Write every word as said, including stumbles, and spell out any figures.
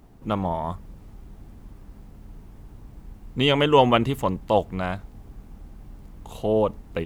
นะหมอนี่ยังไม่รวมวันที่ฝนตกนะโคตรติด